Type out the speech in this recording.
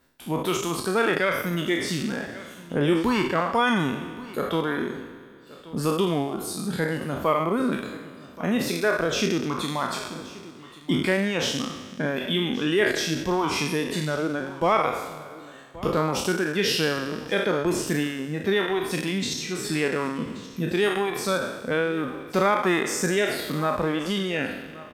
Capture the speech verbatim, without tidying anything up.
Вот то, что вы сказали, как раз негативное. Любые компании, которые задумываются заходить на фарм-рынок, они всегда просчитывают математику. И, конечно, им легче и проще зайти на рынок БАРов, потому что это дешевле, это быстрее, не требуется клинических исследований, не требуется э, траты средств на проведение